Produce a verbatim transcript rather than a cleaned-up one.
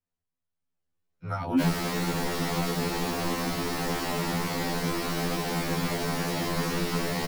معقولة؟